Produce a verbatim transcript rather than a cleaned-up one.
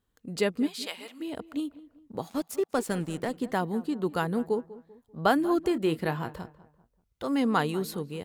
जब मैं शहर में अपनी बहुत सी पसंदीदा किताबों की दुकानों को बंद होते देख रहा था तो मैं मायूस हो गया।